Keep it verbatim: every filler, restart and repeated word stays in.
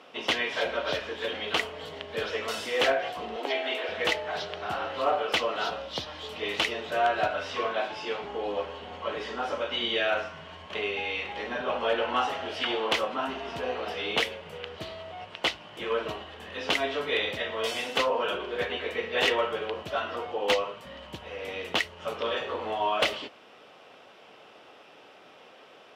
definición exacta para este término, pero se considera como un implica a, a toda persona que sienta la pasión, la afición por coleccionar zapatillas, eh, tener los modelos más exclusivos, los más difíciles de conseguir. Y bueno, eso me ha hecho que el movimiento o la cultura étnica que ya llegó al Perú, tanto por eh, factores como el